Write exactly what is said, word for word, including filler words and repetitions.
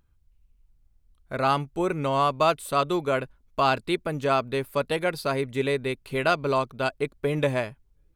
ਰਾਮਪੁਰ ਨੌਆਬਾਦ ਸਾਧੂਗੜ੍ਹ ਭਾਰਤੀ ਪੰਜਾਬ ਦੇ ਫ਼ਤਹਿਗੜ੍ਹ ਸਾਹਿਬ ਜ਼ਿਲ੍ਹੇ ਦੇ ਖੇੜਾ ਬਲਾਕ ਦਾ ਇੱਕ ਪਿੰਡ ਹੈ।